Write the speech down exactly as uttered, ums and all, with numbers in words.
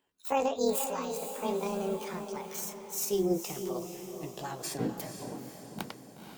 Further east lies the Prambanan complex, Siwu Temple, and Plaosan Temple.